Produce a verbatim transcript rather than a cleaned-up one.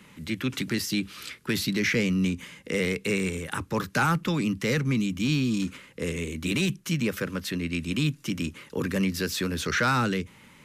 di tutti questi, questi decenni eh, eh, ha portato in termini di eh, diritti, di affermazione dei diritti, di organizzazione sociale.